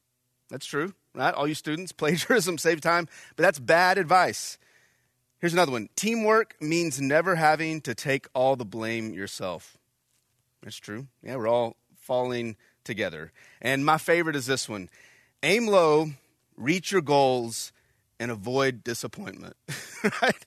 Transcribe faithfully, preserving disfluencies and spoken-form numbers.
That's true, right? All you students, plagiarism, save time, but that's bad advice. Here's another one. Teamwork means never having to take all the blame yourself. That's true. Yeah, we're all falling together. And my favorite is this one. Aim low, reach your goals, and avoid disappointment. Right?